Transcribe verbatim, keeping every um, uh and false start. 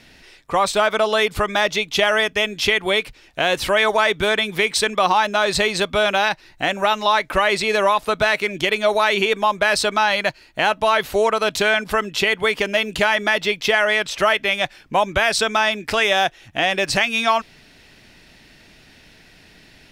Crossed over to lead from Magic Chariot, then Chedwick. Uh, three away, Burning Vixen. Behind those, He's a Burner. And Run Like Crazy. They're off the back and getting away here. Mombasa Main out by four to the turn from Chedwick. And then came Magic Chariot straightening. Mombasa Main clear. And it's hanging on.